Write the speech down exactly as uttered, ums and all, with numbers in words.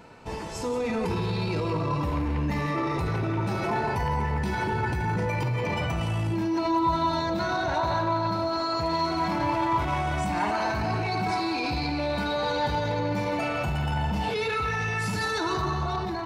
소용이 없네. 너와 나는 사랑했지만 이룰 수 없나.